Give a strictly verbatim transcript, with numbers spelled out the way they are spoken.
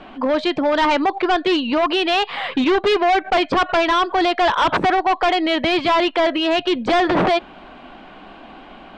घोषित होना है। मुख्यमंत्री योगी ने यूपी बोर्ड परीक्षा परिणाम को लेकर अफसरों को कड़े निर्देश जारी कर दिए हैं कि जल्द से